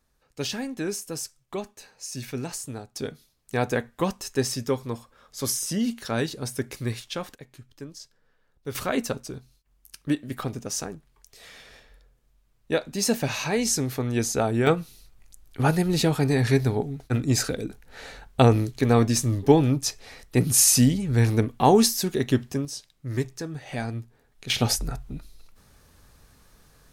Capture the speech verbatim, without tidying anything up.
Da scheint es, dass Gott sie verlassen hatte. Ja, der Gott, der sie doch noch so siegreich aus der Knechtschaft Ägyptens befreit hatte. Wie, wie konnte das sein? Ja, diese Verheißung von Jesaja war nämlich auch eine Erinnerung an Israel, an genau diesen Bund, den sie während dem Auszug Ägyptens mit dem Herrn geschlossen hatten.